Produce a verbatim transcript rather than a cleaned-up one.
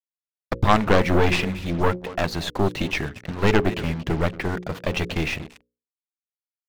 Upon graduation, he worked as a school teacher and later became Director of Education.